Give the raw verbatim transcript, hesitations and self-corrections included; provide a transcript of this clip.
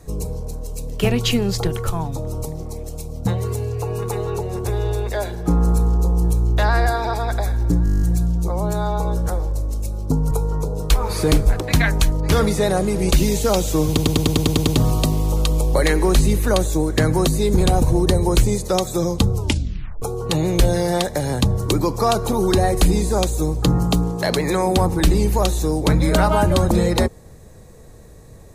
get a tunes dot com. No me say na me be Jesus so, but then go see flow so, then go see miracle, then go see stuff so. Mm, yeah, yeah. We go cut through like Jesus so. There be no one believe us so. When the rabbi know they